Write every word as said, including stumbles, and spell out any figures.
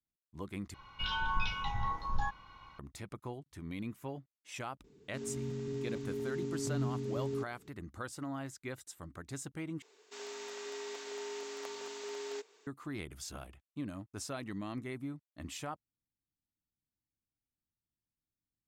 Looking to from typical to meaningful? Shop Etsy. Get up to thirty percent off well-crafted and personalized gifts from participating your creative side. You know, the side your mom gave you. And shop